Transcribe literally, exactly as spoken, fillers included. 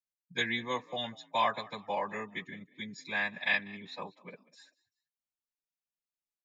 The river forms part of the border between Queensland and New South Wales.